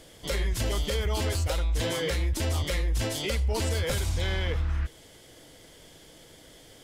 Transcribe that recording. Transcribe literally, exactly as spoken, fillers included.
Yo quiero besarte y poseerte.